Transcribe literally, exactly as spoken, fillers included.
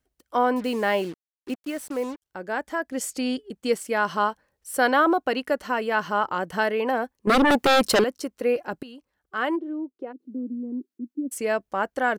on the नाइल् इत्यस्मिन् Agatha Christie इत्यस्याः सनामपरिकथायाः आधारेण निर्मिते चलच्चित्रे अपि आण्ड्रू क्याचडोरियन् इत्यस्य पात्रार्थं